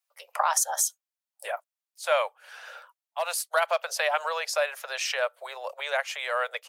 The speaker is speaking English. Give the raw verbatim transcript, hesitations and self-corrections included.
booking process. Yeah. So I'll just wrap up and say I'm really excited for this ship. We we actually are in the